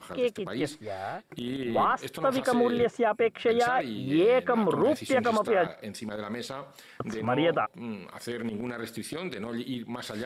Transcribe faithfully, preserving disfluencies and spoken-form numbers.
केकित्यस्य वास्तविकमूल्यस्य अपेक्षया एकं रूप्यकमपि स्मर्यता।